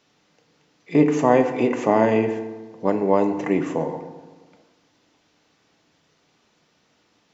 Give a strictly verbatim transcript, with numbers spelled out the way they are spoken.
eight five eight five one one three four